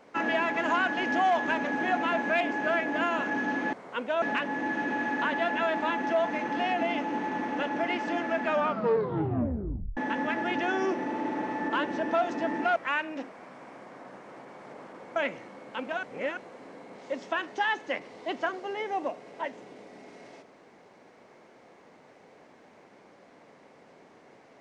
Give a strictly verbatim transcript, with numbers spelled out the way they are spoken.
I mean, I can hardly talk. I can feel my face going down. I'm going, and I don't know if I'm talking clearly, but pretty soon we'll go up. And when we do, I'm supposed to float and... Hey, I'm going, yeah? It's fantastic. It's unbelievable. I...